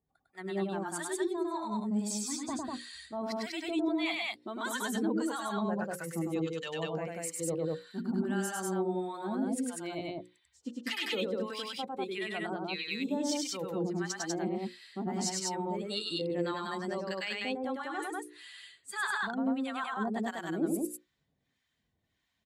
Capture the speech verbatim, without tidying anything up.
ナミオがマサジのをお願いしました。まあ、お二人ともね、まあ、まずまず奥さんは学生ということでお若いですけど、中村さんも何ですかね、しっかりと人を引っ張っていけるなっていうリーダーシップを感じましたね。まあ、来週もぜひいろんなお話を伺いたいと思います。さあ、番組ではあなたからのメッセージ